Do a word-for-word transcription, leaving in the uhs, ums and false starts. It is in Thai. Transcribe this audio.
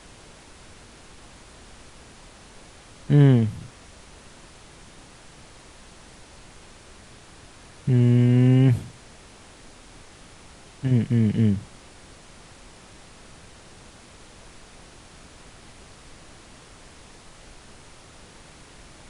อืมอืมอืมอืมอืม